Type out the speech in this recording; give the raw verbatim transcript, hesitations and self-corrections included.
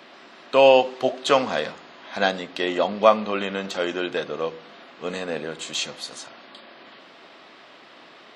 또 복종하여 하나님께 영광 돌리는 저희들 되도록 은혜 내려 주시옵소서.